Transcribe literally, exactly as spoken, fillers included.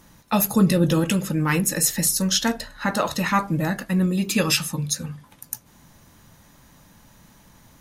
Aufgrund der Bedeutung von Mainz als Festungsstadt hatte auch der Hartenberg eine militärische Funktion.